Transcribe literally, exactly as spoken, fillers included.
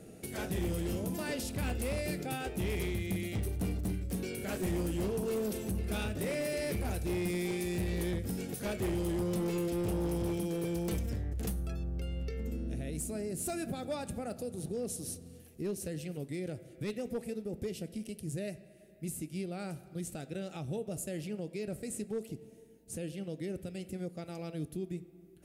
Cadê ioiô? Mas cadê, cadê? Cadê ioiô? Cadê, cadê? Cadê ioiô? É isso aí, samba e pagode para todos os gostos. Eu, Serginho Nogueira, vender um pouquinho do meu peixe aqui. Quem quiser me seguir lá no Instagram, arroba Serginho Nogueira, Facebook Serginho Nogueira, também tem meu canal lá no YouTube.